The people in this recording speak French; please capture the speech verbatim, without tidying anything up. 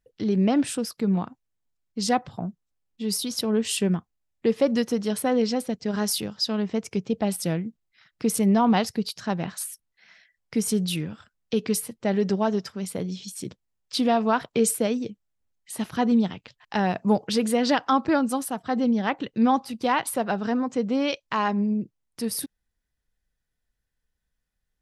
les mêmes choses que moi. J'apprends, je suis sur le chemin. Le fait de te dire ça, déjà, ça te rassure sur le fait que tu n'es pas seule, que c'est normal ce que tu traverses, que c'est dur et que tu as le droit de trouver ça difficile. Tu vas voir, essaye, ça fera des miracles. Euh, bon, j'exagère un peu en disant ça fera des miracles, mais en tout cas, ça va vraiment t'aider à te soutenir.